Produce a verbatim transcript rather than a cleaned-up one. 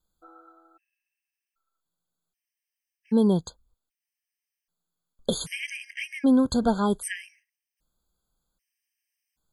Minute. Ich werde in einer Minute bereit sein.